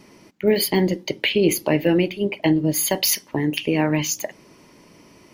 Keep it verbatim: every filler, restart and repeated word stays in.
Bruce ended the piece by vomiting and was subsequently arrested.